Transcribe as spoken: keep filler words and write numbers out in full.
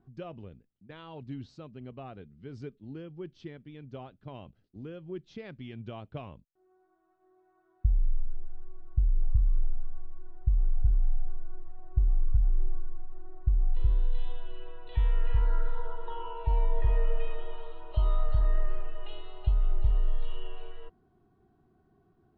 Dublin, now do something about it. Visit live with champion dot com. live with champion dot com.